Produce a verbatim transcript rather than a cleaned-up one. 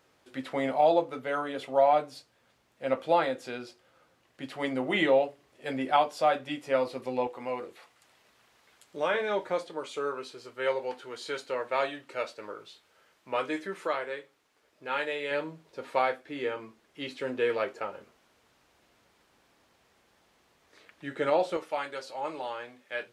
between all of the various rods and appliances between the wheel and the outside details of the locomotive. Lionel Customer Service is available to assist our valued customers Monday through Friday, nine A M to five P M Eastern Daylight Time. You can also find us online at